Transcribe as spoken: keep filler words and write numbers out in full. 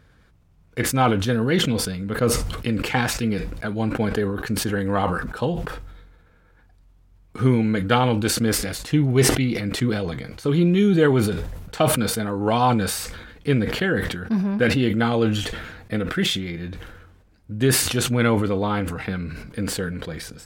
it's not a generational thing, because in casting it, at one point they were considering Robert Culp, whom McDonald dismissed as too wispy and too elegant. So he knew there was a toughness and a rawness in the character mm-hmm. that he acknowledged and appreciated. This just went over the line for him in certain places.